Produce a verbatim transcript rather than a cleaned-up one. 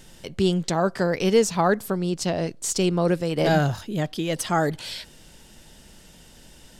being darker, it is hard for me to stay motivated. Oh, yucky. It's hard.